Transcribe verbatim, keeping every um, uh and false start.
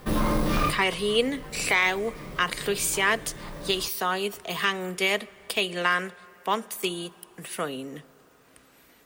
Caerhun, Llew, Arllwysiad, Ieithoedd, Ehangdir, Ceilan, Bontddu, yn Rhwyn.